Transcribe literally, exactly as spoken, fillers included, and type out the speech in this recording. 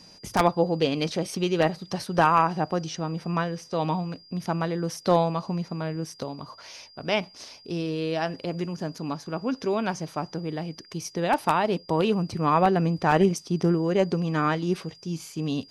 stava poco bene, cioè si vedeva era tutta sudata, poi diceva mi fa male lo stomaco, mi mi fa male lo stomaco, mi fa male lo stomaco. Vabbè, e a- è venuta insomma sulla poltrona, si è fatto quella che, che si doveva fare e poi continuava a lamentare questi dolori addominali fortissimi.